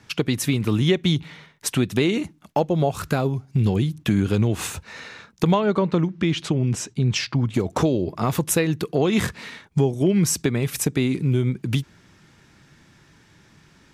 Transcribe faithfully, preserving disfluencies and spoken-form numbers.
Das ist ein bisschen wie in der Liebe. Es tut weh, aber macht auch neue Türen auf. Der Mario Cantaluppi ist zu uns ins Studio gekommen. Er erzählt euch, warum es beim F C B nicht mehr weiter